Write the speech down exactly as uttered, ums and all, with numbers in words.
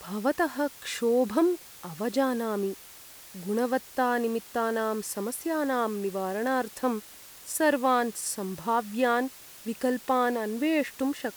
भवतः क्षोभम् अवजानामि। गुणवत्तानिमित्तानां समस्यानां निवारणार्थं सर्वान् सम्भाव्यान् विकल्पान् अन्वेष्टुं शक्नोमि।